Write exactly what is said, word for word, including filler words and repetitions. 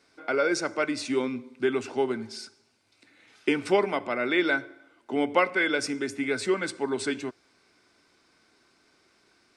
a la desaparición de los jóvenes. En forma paralela, como parte de las investigaciones por los hechos